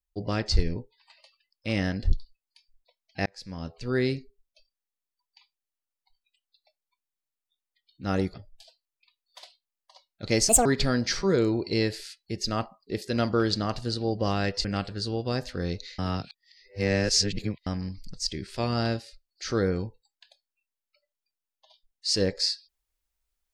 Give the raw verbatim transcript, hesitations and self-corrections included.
by two, and x mod three not equal. Okay, so return true if it's not if the number is not divisible by two, not divisible by three. Uh, yes, um, let's do five, true, six,